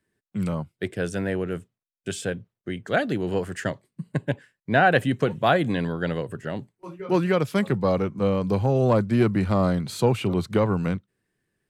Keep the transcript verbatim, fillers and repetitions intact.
No. Because then they would have just said, we gladly will vote for Trump. Not if you put Biden and we're going to vote for Trump. Well, you got to think about it. Uh, the whole idea behind socialist government